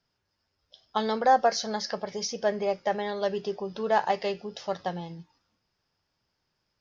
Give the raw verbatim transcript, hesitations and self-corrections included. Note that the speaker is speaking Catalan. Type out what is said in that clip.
El nombre de persones que participen directament en la viticultura ha caigut fortament.